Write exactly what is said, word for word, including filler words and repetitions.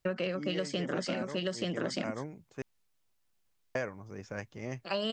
ok, ok, Y lo el que siento, lo siento, ok, mataron, lo el siento, que lo siento. mataron, se- pero no sé si sabes quién es. Eh,